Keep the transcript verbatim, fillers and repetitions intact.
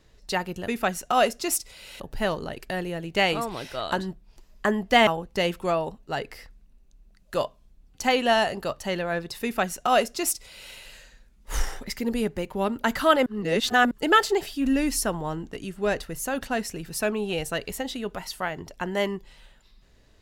jagged little fights. Oh, it's just a pill, like early, early days. Oh my God. And and then Dave Grohl like got Taylor and got Taylor over to Foo Fighters. Oh, it's just, it's going to be a big one. I can't imagine. Imagine if you lose someone that you've worked with so closely for so many years, like essentially your best friend, and then